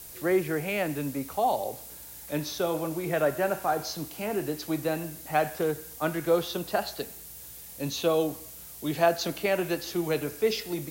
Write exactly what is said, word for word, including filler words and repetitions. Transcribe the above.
raise your hand and be called. And so when we had identified some candidates, we then had to undergo some testing. And so we've had some candidates who had officially